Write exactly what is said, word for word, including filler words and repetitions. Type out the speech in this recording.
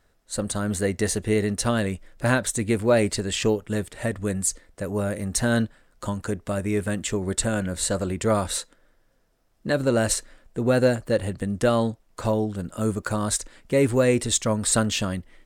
Sometimes they disappeared entirely, perhaps to give way to the short-lived headwinds that were, in turn, conquered by the eventual return of southerly drafts. Nevertheless, the weather that had been dull, cold and overcast gave way to strong sunshine,